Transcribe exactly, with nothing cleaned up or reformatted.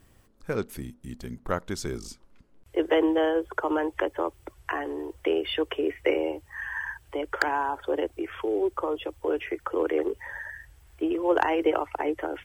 healthy eating practices. The vendors come and set up and they showcase their their crafts, whether it be food, culture, poetry, clothing. The whole idea of I T A L